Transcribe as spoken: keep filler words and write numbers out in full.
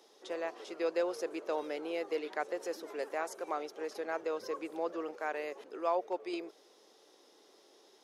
Și de o deosebită omenie, delicatețe sufletească, m-am impresionat deosebit modul în care luau copiii